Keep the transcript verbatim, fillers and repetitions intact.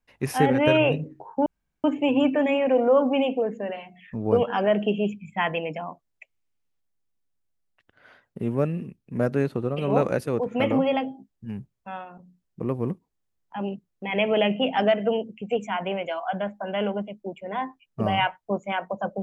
इससे अरे, बेहतर भाई। खुश ही तो नहीं हो रहे, लोग भी नहीं खुश हो रहे हैं। तुम वही। अगर किसी की शादी में जाओ, इवन मैं तो ये सोच रहा हूँ कि देखो, मतलब ऐसे होता, उसमें से हेलो। मुझे लग हम्म। हाँ। बोलो बोलो। अब मैंने बोला कि अगर तुम किसी शादी में जाओ और दस पंद्रह लोगों से पूछो ना कि भाई हाँ। आप खुश हैं, आपको सब कुछ